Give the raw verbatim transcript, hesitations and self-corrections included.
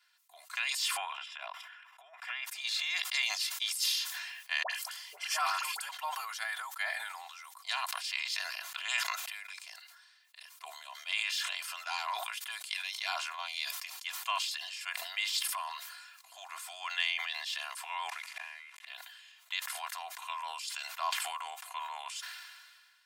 concreets voorgesteld. Concretiseer eens iets. Uh, ja, de planbureau zei het ook, hè, in een onderzoek. Ja, precies. En, en terecht natuurlijk. En uh, Tom Jan Meijers schreef vandaar ook een stukje dat ja, zolang je het je tast in een soort mist van goede voornemens en vrolijkheid en dit wordt opgelost en dat wordt opgelost.